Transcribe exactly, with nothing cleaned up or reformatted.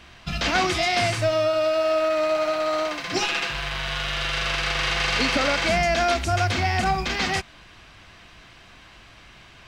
Y solo quiero, solo quiero un